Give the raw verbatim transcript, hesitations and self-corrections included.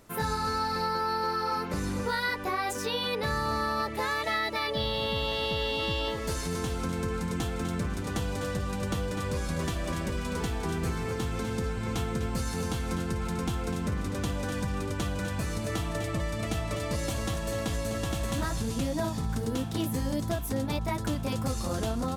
ずっと冷たくて心も